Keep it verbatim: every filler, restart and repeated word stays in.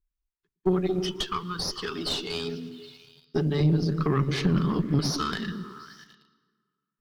According to Thomas Kelly Shane, the name is a corruption of Messiah.